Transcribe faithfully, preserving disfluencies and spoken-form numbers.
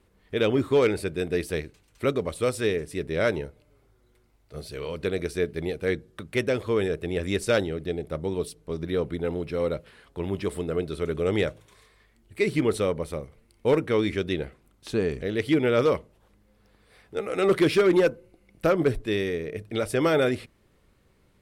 Era muy joven en el setenta y seis. Flaco pasó hace siete años. Entonces vos tenés que ser, tenías, ¿qué tan joven eras? Tenías diez años, tenés, tampoco podría opinar mucho ahora con muchos fundamentos sobre economía. ¿Qué dijimos el sábado pasado? ¿Horca o guillotina? Sí. Elegí una de las dos. No, no, no, no, que yo venía tan, este, en la semana dije,